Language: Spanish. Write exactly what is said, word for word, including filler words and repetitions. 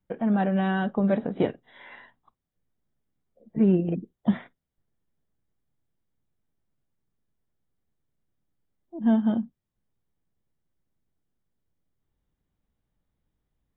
armar una conversación. Sí, ajá,